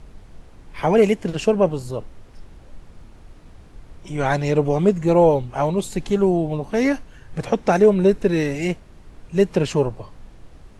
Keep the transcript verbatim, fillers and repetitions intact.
حوالي لتر شوربه بالظبط. يعني أربعمية جرام او نص كيلو ملوخيه بتحط عليهم لتر ايه، لتر شوربه.